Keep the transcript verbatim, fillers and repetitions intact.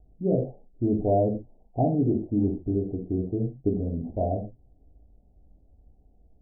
Yes, he replied. I knew that she was purificator, the Green Cloud.